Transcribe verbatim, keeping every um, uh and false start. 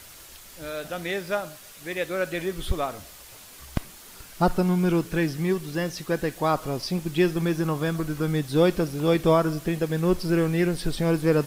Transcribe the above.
uh, da mesa, vereadora Derli Solaro. Ata número três mil duzentos e cinquenta e quatro, aos cinco dias do mês de novembro de dois mil e dezoito, às dezoito horas e trinta minutos, reuniram-se os senhores vereadores